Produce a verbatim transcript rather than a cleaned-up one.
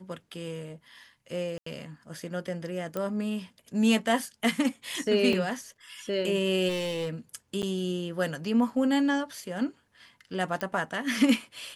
porque, eh, o si no tendría a todas mis nietas Sí, vivas. sí. Eh, y bueno, dimos una en adopción, la pata pata,